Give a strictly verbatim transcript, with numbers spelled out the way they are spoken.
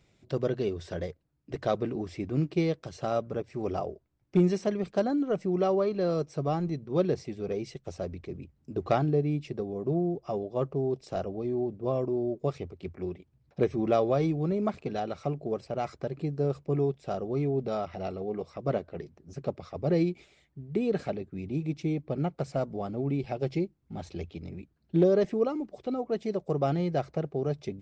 تبرګي وسړی د کابل اوسیدونکو قصاب رفیع الله و. پنځه څلوېښت کلن رفیع الله وایي له څه باندې دوه لسیزو راهیسې قصابي کوي. دکان لري چې د وړو او غټو څارویو دواړو غوښې پکې پلوري. رفیع الله وایي ونې مخکې له خلکو ورسره اختر کې د خپلو څارویو د حلالولو خبره کړې، ځکه په خبره یې ډېر خلک ویریږي چې په نه قصاب وانه وړي هغه چې مسلکي نه وي. له رفیع الله مو پوښتنه وکړه چې د قربانۍ د اختر په ورځ چې